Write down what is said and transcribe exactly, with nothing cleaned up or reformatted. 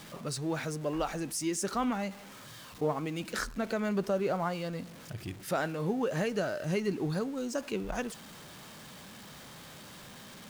بس هو حزب الله حزب سياسي قمعي، هو عم ينيك اختنا كمان بطريقه معينه اكيد. فانه هو هيدا هيدا وهو ذكي عرف